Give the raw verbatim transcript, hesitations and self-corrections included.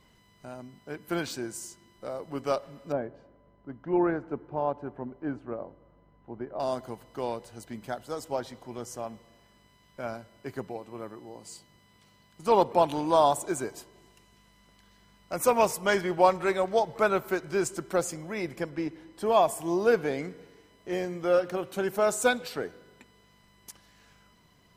Um, it finishes uh, with that note. The glory has departed from Israel, for the ark of God has been captured. That's why she called her son uh, Ichabod, whatever it was. It's not a bundle of laughs, is it? And some of us may be wondering, and what benefit this depressing read can be to us living in the kind of twenty-first century.